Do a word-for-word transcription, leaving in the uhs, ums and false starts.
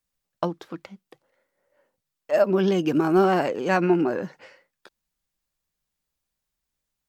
altfor tett. Jeg må legge meg nå, jeg må